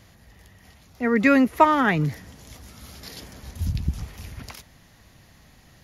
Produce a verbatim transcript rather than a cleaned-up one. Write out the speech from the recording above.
And we're doing fine.